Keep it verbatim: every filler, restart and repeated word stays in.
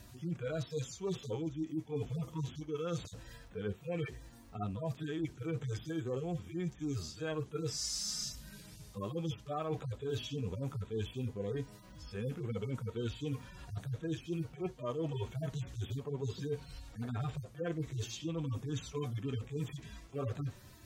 O que interessa é sua saúde e comprar com segurança. Telefone, anote aí, trinta e seis zero um, vinte zero três. Falamos para o Café Estino. Vai um Café Estino por aí? Sempre vai bem um Café Estino. A Café Estino preparou uma oferta especial para você. A garrafa térmica Estino mantém sua bebida quente por até